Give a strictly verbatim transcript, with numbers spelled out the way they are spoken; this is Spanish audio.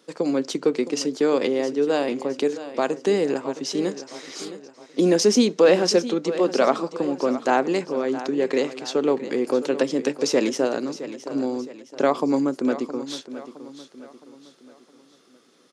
Es como el chico que, qué sé yo, eh, ayuda en cualquier parte, en las oficinas. Y no sé si puedes hacer tu tipo de trabajos como contables o ahí tú ya crees que solo eh, contratas gente especializada, ¿no? Como trabajos más matemáticos.